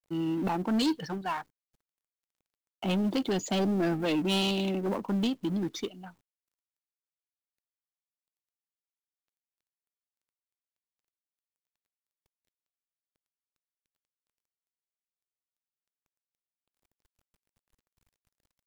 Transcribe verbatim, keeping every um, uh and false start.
đám con nít ở trong rạp. Em thích là xem mà về nghe cái bọn con nít đến nhiều chuyện đâu.